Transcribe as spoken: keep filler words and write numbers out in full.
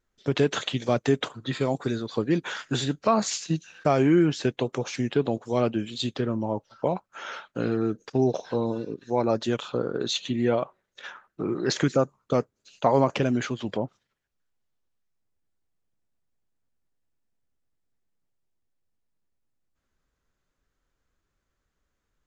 Peut-être qu'il va être différent que les autres villes. Je ne sais pas si tu as eu cette opportunité, donc voilà, de visiter le Maroc ou pas, euh, pour euh, voilà dire euh, ce qu'il y a. Euh, est-ce que tu as, remarqué la même chose ou pas?